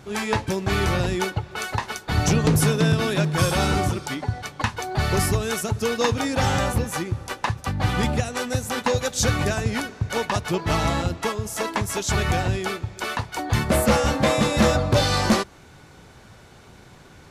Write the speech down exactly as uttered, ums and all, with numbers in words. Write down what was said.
Je poniraju, čuvam se devojaka razrpi, postoje za to dobri razlozi, nikada ne znam koga čekaju, o bato bato, sa kim se šmekaju. Sad mi je